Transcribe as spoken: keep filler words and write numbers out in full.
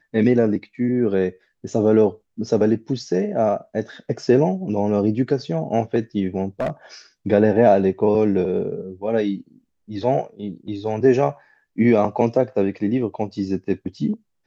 aimer la lecture et, et ça va leur, ça va les pousser à être excellents dans leur éducation. En fait, ils vont pas galérer à l'école. Euh, voilà, ils, ils ont, ils, ils ont déjà eu un contact avec les livres quand ils étaient petits.